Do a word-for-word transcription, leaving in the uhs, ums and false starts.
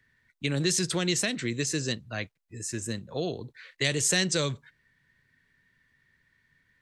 You know, and this is twentieth century. This isn't like, this isn't old. They had a sense of